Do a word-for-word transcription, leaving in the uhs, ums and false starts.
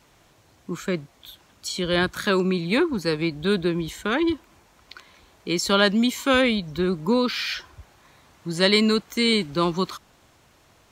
vous faites tirer un trait au milieu, vous avez deux demi-feuilles. Et sur la demi-feuille de gauche, vous allez noter dans votre